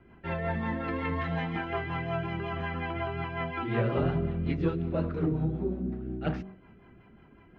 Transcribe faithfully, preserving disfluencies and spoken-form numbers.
Пела идет по кругу.